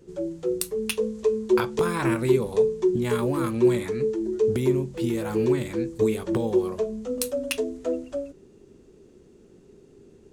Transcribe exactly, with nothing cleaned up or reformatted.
apar aryo nyawa angwen bino pyera angwen wi aboro.